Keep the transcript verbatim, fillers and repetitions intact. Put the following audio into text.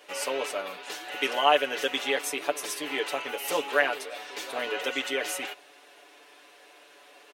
the Soul Asylum. He'll be live in the W G X C Hudson studio talking to Phil Grant during the W G X C